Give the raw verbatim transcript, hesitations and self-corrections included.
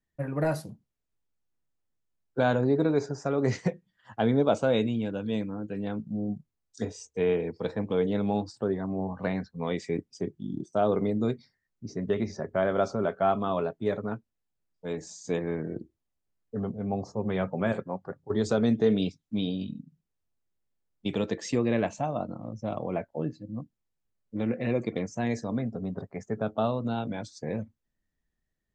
en el brazo. Claro, yo creo que eso es algo que a mí me pasaba de niño también, ¿no? Tenía un, este, por ejemplo, venía el monstruo, digamos, Renzo, ¿no? Y, se, se- y estaba durmiendo y, y sentía que si sacaba el brazo de la cama o la pierna, pues el, el, el monstruo me iba a comer, ¿no? Pero curiosamente mi, mi, mi protección era la sábana, ¿no? O sea, o la colcha, ¿no? Era lo era lo que pensaba en ese momento, mientras que esté tapado, nada me va a suceder.